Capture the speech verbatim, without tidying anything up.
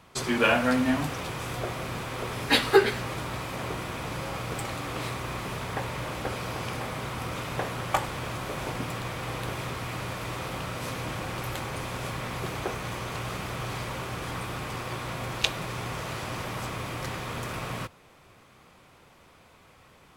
Let's do that right now.